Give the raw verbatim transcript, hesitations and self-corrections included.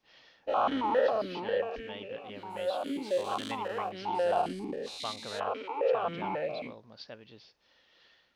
Um, it's a shame for me, but yeah, we managed to get fine. And then he brings his um, bunker out, charge up as well, my savages.